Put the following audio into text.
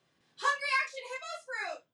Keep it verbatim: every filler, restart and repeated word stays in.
Hungry Action Hippo Fruit!